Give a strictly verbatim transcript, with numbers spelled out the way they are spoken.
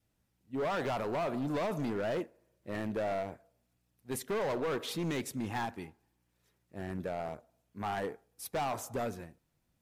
You are a God of love, and you love me, right? And uh, this girl at work, she makes me happy. And uh, my spouse doesn't.